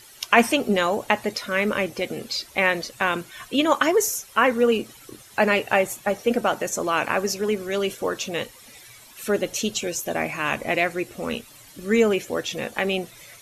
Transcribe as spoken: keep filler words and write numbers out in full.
I think no, at the time I didn't. And, um, you know, I was, I really, and I, I, I think about this a lot. I was really, really fortunate for the teachers that I had at every point. Really fortunate. I mean,